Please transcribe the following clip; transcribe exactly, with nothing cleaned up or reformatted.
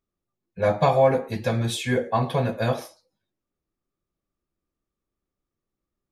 La parole est à Monsieur Antoine Herth.